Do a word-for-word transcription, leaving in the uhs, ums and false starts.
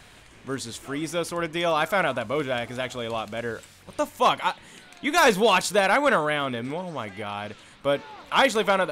versus Frieza sort of deal. I found out that Bojack is actually a lot better. What the fuck? I, you guys watched that. I went around him. Oh my god. But I actually found out that